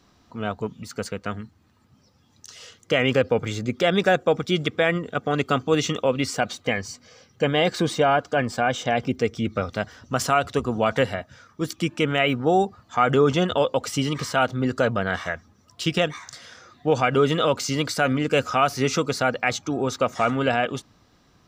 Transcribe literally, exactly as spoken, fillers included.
मैं आपको डिस्कस करता हूँ। Chemical properties. The chemical properties depend upon the composition of the substance. केमियाई खसूसियात का इंसार शय की तरकीब पर होता है। मिसाल के तौर पर वाटर है, उसकी केमियाई वो हाइड्रोजन और ऑक्सीजन के साथ मिलकर बना है, ठीक है। वो हाइड्रोजन और ऑक्सीजन के साथ मिलकर ख़ास रेशो के साथ एच टू ओ उसका फार्मूला है। उस